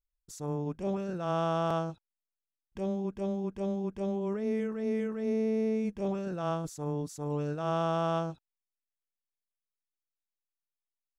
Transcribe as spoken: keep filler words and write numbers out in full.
So do la, do do do do re re re, do la so so la.